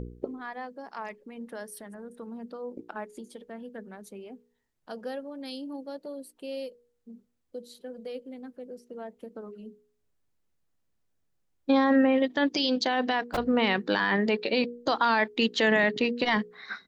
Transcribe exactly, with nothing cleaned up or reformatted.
तुम्हारा अगर आर्ट में इंटरेस्ट है ना, तो तुम्हें तो आर्ट टीचर का ही करना चाहिए। अगर वो नहीं होगा तो उसके कुछ तो देख लेना, फिर उसके बाद क्या करोगी? यार मेरे तो तीन चार बैकअप में है प्लान। देख, एक तो आर्ट टीचर है, ठीक है।